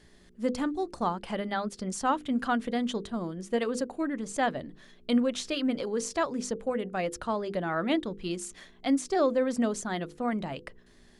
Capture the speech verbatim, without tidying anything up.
The temple clock had announced in soft and confidential tones that it was a quarter to seven, in which statement it was stoutly supported by its colleague on our mantelpiece, and still there was no sign of Thorndyke.